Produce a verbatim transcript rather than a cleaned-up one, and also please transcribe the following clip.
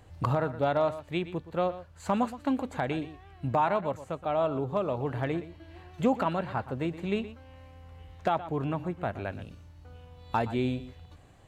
घर द्वार स्त्री पुत्र समस्त को छाड़ी बार वर्ष काल लुह लहू ढाली जो काम हाथ देइथिली ता पूर्ण होई पारलानी। आज